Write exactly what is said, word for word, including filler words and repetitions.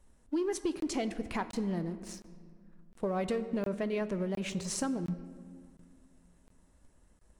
We must be content with Captain Lennox, for I don't know of any other relation to summon.